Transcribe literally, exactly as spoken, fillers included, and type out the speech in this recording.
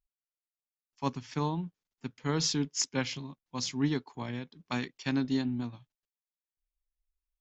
For the film, the Pursuit Special was reacquired by Kennedy and Miller.